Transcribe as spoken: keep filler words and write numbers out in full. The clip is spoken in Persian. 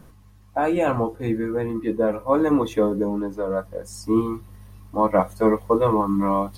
اگر ما پی ببریم که در حال مشاهده و نظارت هستیم، ما رفتار خودمان را